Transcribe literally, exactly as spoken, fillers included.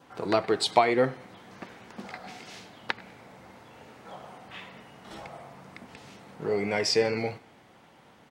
the leopard spider. Really nice animal.